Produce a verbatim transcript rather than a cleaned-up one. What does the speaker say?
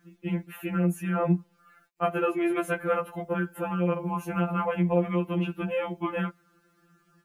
k financiám. A teraz my sme sa krátko pred vlastne nahrávaním bavili o tom, že to nie je úplne